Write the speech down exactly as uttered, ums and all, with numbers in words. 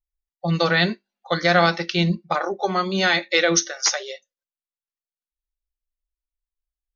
Ondoren, koilara batekin barruko mamia erausten zaie.